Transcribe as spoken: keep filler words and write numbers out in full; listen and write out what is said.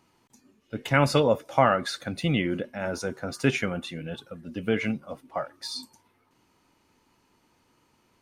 The Council of Parks continued as a constituent unit of the Division of Parks.